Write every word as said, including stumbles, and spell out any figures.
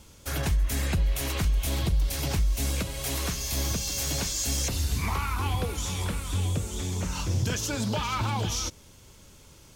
My house. This is my house.